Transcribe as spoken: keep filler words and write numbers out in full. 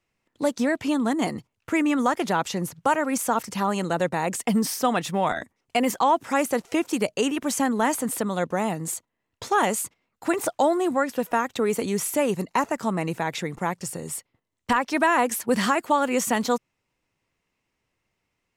Like European linen, premium luggage options, buttery soft Italian leather bags, and so much more. And is all priced at fifty to eighty percent less than similar brands. Plus, Quince only works with factories that use safe and ethical manufacturing practices. Pack your bags with high-quality essentials.